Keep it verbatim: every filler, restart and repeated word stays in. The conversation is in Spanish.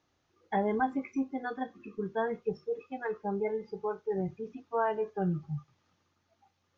Además existen otras dificultades que surgen al cambiar el soporte de físico a electrónico.